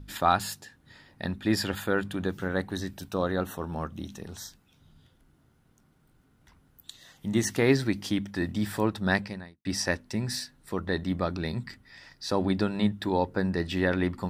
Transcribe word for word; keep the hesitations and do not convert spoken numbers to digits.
fast, and please refer to the prerequisite tutorial for more details. In this case, we keep the default M A C and I P settings for the debug link, so we don't need to open the grlib